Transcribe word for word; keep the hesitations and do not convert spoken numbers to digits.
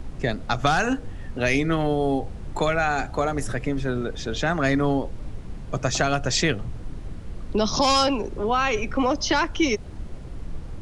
כן, אבל ראינו כל, ה, כל המשחקים של, של שם, ראינו אותה שרה את השיר. נכון, וואי, היא כמו צ'אקי.